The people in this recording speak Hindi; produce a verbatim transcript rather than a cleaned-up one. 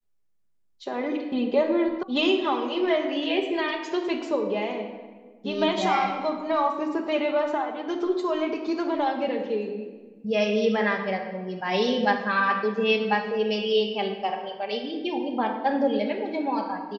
चल ठीक है, फिर तो यही खाऊंगी मैं भी। ये स्नैक्स तो फिक्स हो गया है कि मैं ठीक है। शाम को अपने ऑफिस से तेरे पास आ रही हूँ, तो तू छोले टिक्की तो बना के रखेगी। यही बना के रखूंगी भाई, बस हाँ तुझे बस ये मेरी एक हेल्प करनी पड़ेगी, क्योंकि बर्तन धुलने में मुझे मौत आती